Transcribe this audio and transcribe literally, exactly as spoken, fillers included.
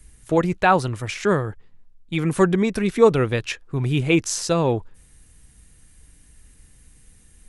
Forty thousand for sure, even for Dmitri Fyodorovich, whom he hates so.